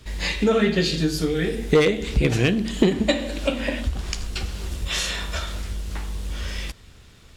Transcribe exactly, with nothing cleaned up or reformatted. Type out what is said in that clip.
Nooit als je dat zo weet. Hé, even.